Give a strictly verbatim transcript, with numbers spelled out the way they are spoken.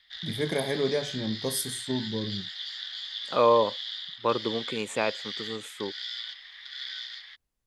دي فكرة حلوة دي عشان يمتص الصوت برضه. اه، برضه ممكن يساعد في امتصاص الصوت.